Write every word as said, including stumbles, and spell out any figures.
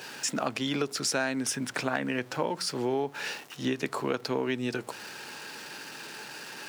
bisschen agiler zu sein. Es sind kleinere Talks, wo jede Kuratorin, jeder